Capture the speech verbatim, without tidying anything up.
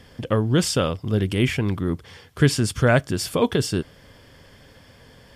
ERISA litigation group, Chris's practice focuses